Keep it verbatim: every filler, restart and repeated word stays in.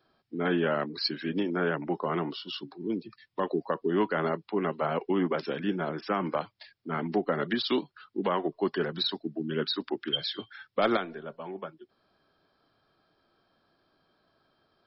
na ya Museveni na ya mboka wana mususu Burundi bakoka koyokana mpona ba oyo bazali na zamba na mboka na biso ou ba kokotela biso kobomela biso population balandela bango bande